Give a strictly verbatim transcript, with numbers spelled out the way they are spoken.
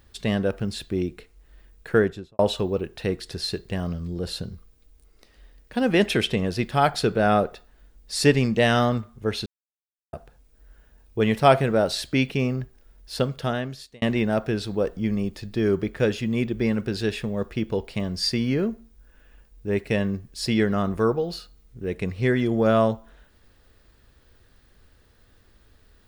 stand up and speak. Courage is also what it takes to sit down and listen. Kind of interesting as he talks about sitting down versus up. When you're talking about speaking, sometimes standing up is what you need to do because you need to be in a position where people can see you. They can see your nonverbals. They can hear you well.